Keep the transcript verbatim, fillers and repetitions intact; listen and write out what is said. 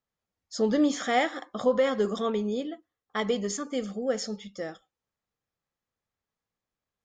Son demi-frère, Robert de Grandmesnil, abbé de Saint-Évroult, est son tuteur.